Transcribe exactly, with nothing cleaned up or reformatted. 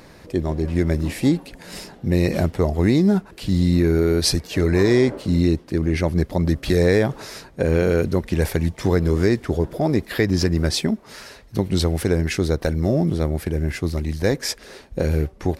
Dans des lieux magnifiques, mais un peu en ruine, qui euh, s'étiolaient, qui étaient, où les gens venaient prendre des pierres. Euh, donc il a fallu tout rénover, tout reprendre et créer des animations. Donc nous avons fait la même chose à Talmont, nous avons fait la même chose dans l'île d'Aix, euh, pour